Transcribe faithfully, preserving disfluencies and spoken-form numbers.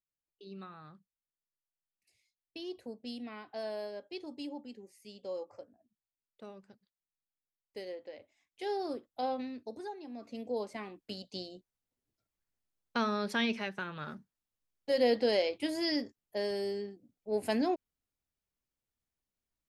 B 吗？B to B 吗？呃，B to B 或 B to C 都有可能。都有可能。对对对，就嗯，我不知道你有没有听过像 B D。嗯、呃商业开发吗？对对对，就是呃，我反正